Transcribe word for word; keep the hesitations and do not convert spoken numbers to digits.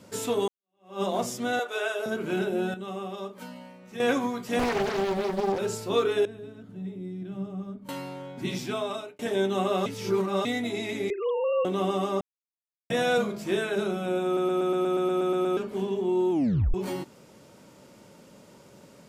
Asme bervena teu teu estore gira dijar kena churani na teu teu